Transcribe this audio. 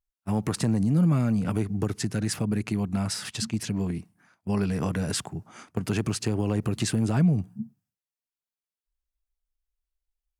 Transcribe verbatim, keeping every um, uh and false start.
A on prostě není normální, aby borci tady z fabriky od nás v Český Třebový volili O D S ku, protože prostě volají proti svým zájmům.